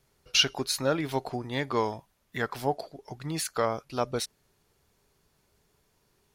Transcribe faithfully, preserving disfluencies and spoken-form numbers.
"Przykucnęli wokół niego, jak wokół ogniska dla bez..."